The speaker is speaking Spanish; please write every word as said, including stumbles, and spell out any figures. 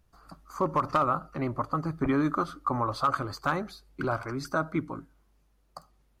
Fue portada en importantes periódicos como Los Angeles Times y la revista People.